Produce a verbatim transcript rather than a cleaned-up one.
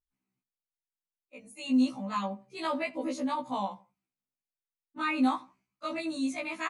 เห็นซีนนี้ของเราที่เราไม่โพรเฟสชันนัลพอ ไม่เนาะ ก็ไม่มีใช่ไหมคะ?